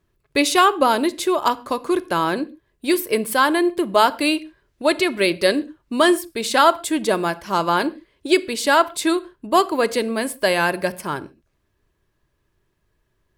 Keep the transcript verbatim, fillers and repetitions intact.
پِشاب بانہٕ چھُ اکھ کھۄکھُر تان یُس اِنسانَن تہٕ باقی ؤٹیبریٹَن منٛز پِشاب چھُ جمع تھاوان یہِ پِشاب چھُ بۄکہٕ وَچَن منٛز تیار گژھان۔